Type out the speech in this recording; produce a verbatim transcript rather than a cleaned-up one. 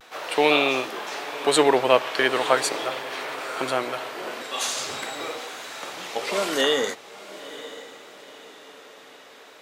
좋은 모습으로 보답드리도록 하겠습니다. 감사합니다. 어, 피났네.